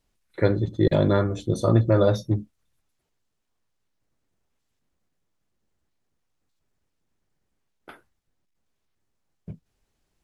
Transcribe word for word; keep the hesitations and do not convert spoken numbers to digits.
Können sich die Einheimischen das auch nicht mehr leisten.